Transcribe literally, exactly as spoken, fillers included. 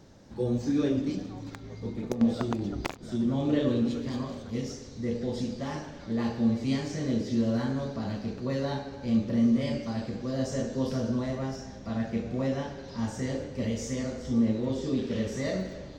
Confío en ti, porque como su, su nombre lo indica, ¿no? Es depositar la confianza en el ciudadano para que pueda emprender, para que pueda hacer cosas nuevas, para que pueda hacer crecer su negocio y crecer